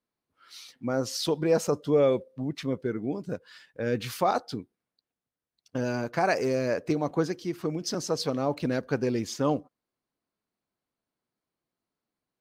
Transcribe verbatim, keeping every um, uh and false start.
Mas sobre essa tua última pergunta, de fato, cara, tem uma coisa que foi muito sensacional, que na época da eleição...